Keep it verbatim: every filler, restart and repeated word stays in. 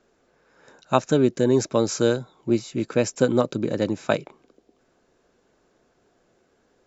after returning sponsors which requested not to be identified